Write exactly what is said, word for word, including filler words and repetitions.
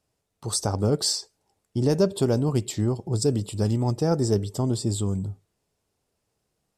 Pour Starbucks, il adapte la nourriture aux habitudes alimentaires des habitants de ces zones.